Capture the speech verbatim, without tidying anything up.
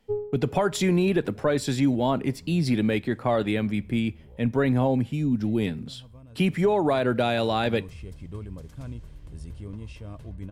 With the parts you need at the prices you want, it's easy to make your car the M V P and bring home huge wins. Keep your ride or die alive at